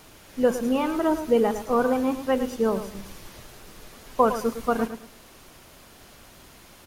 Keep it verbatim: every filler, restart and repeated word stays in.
Los miembros de las órdenes religiosas, por sus correspondientes